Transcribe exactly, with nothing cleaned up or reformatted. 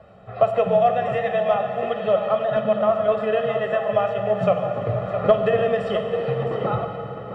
parce que boo organiser événement pour mu di doon am na importance mais aussi relayer les informations boobu solo donc di remercier